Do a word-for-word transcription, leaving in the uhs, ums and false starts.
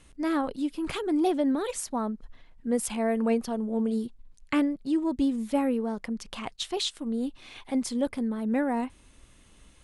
Now you can come and live in my swamp," Miss Heron went on warmly, "and you will be very welcome to catch fish for me and to look in my mirror."